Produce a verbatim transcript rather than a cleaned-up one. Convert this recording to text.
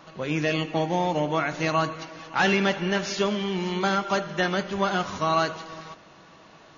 وإذا القبور بعثرت علمت نفس ما قدمت وأخرت